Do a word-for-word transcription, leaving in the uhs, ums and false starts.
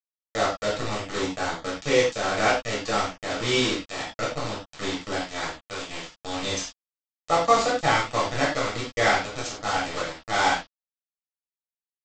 กับรัฐมนตรีต่างประเทศสหรัฐในจอห์นแคร์รีและรัฐมนตรีพลังงานเออร์เนสต์ โมเนสตอบข้อสักถามของคณะกรรมการรัฐสภาในวันอังคาร